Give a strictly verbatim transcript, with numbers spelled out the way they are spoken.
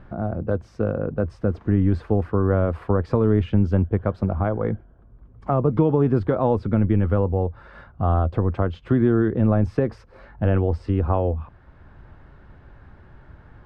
Uh, that's uh, that's that's pretty useful for uh, for accelerations and pickups on the highway. Uh, but globally, there's also going to be an available uh, turbocharged three liter inline six, and then we'll see how